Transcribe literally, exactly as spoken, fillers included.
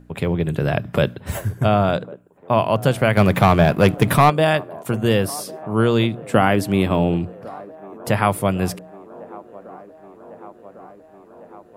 Okay, we'll get into that. But uh, I'll, I'll touch back on the combat. Like, the combat for this really drives me home to how fun this